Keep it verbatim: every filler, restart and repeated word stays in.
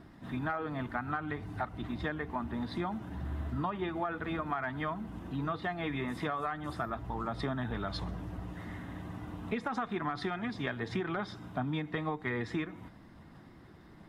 finado en el canal artificial de contención, no llegó al río Marañón y no se han evidenciado daños a las poblaciones de la zona. Estas afirmaciones, y al decirlas, también tengo que decir